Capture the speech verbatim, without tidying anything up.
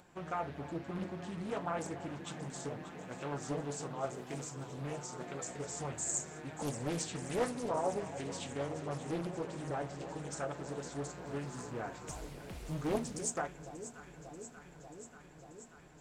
arrancado, porque o público queria mais daquele tipo de som, daquelas ondas sonoras, daqueles movimentos, daquelas criações. E com este mesmo álbum, eles tiveram uma grande oportunidade de começar a fazer as suas grandes viagens. Um grande destaque